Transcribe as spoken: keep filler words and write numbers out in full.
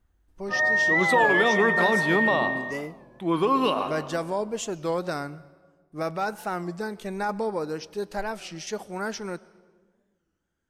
这不少了两根钢筋吗？肚子饿。و جوابش دادن و بعد فهمیدن که نه بابا، داشته طرف شیشه خونه‌شون رو